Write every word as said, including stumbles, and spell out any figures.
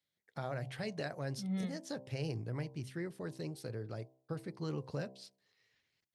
out. I tried that once, mm-hmm. and it's a pain. There might be three or four things that are like perfect little clips.